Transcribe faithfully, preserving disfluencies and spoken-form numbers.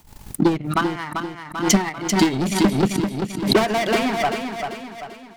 เย็นมากใช่จริงแล้วแล้วแล้วอย่างแบบ